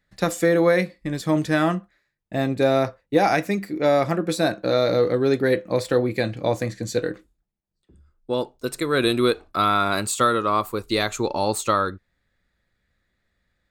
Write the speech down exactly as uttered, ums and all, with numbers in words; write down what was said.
tough fadeaway in his hometown. And uh, yeah, I think uh, one hundred percent uh, a really great All-Star weekend, all things considered. Well, let's get right into it uh, and start it off with the actual All-Star.